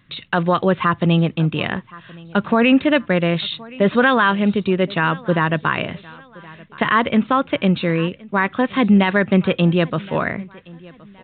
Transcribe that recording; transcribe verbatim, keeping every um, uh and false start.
of what was happening in India. According to the British, this would allow him to do the job without a bias. To add insult to injury, Radcliffe had never been to India before.